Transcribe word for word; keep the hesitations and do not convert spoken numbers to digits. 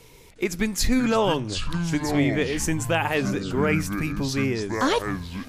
It's been too long since we've since that has graced people's ears. I